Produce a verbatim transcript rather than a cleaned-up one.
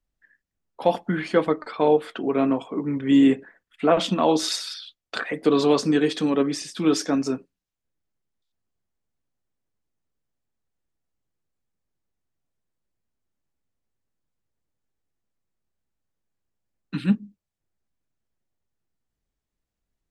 Kochbücher verkauft oder noch irgendwie Flaschen austrägt oder sowas in die Richtung? Oder wie siehst du das Ganze? Mhm.